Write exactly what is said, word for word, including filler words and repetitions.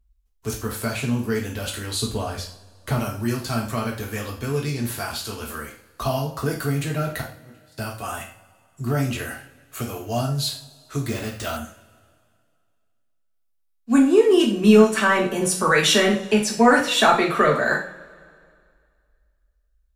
With professional-grade industrial supplies, count on real-time product availability and fast delivery. Call click Grainger dot com. Stop by. Grainger, for the ones who get it done. When you need mealtime inspiration, it's worth shopping Kroger.